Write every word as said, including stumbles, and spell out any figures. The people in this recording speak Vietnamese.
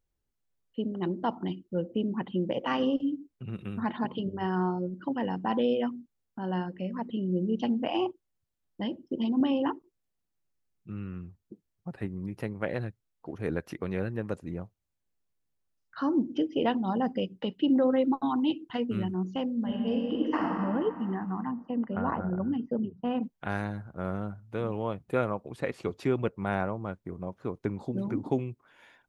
phim ngắn tập này, rồi phim hoạt hình vẽ tay ấy. Ừ, ừ. Hoạt hoạt hình mà không phải là ba D đâu, mà là cái hoạt hình giống như tranh vẽ. Đấy, chị thấy nó mê lắm. Ừ. Hoạt hình như tranh vẽ là cụ thể là chị có nhớ nhân vật gì không? Không, chứ chị đang nói là cái cái phim Doraemon ấy, thay vì là Ừ. nó xem mấy cái kỹ xảo mới thì là nó đang xem cái À, loại mà giống à, ngày xưa mình xem. à, à, tức là đúng rồi, tức là nó cũng sẽ kiểu chưa mượt mà đâu mà kiểu nó kiểu từng khung từng Đúng, khung